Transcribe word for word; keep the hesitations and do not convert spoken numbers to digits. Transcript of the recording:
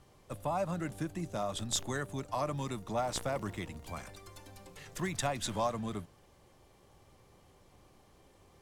A five hundred fifty thousand square foot automotive glass fabricating plant. Three types of automotive